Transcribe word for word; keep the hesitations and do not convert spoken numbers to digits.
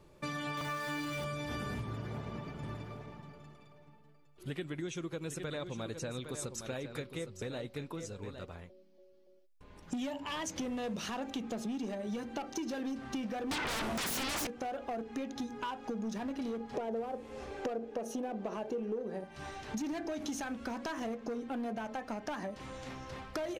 लेकिन वीडियो शुरू करने से पहले आप हमारे चैनल को सब्सक्राइब करके बेल आइकन को जरूर दबाएं। यह आज के नए भारत की तस्वीर है। यह तपती जलती गर्मी के तर और पेट की आग को बुझाने के लिए पैदावार पर पसीना बहाते लोग हैं, जिन्हें कोई किसान कहता है, कोई अन्नदाता कहता है। कई